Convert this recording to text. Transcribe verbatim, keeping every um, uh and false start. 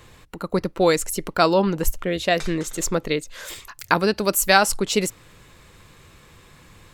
какой-то поиск, типа Коломна, достопримечательности смотреть. А вот эту вот связку через